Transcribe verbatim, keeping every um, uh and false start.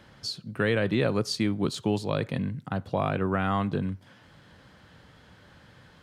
It's a great idea. Let's see what school's like. And I applied around, and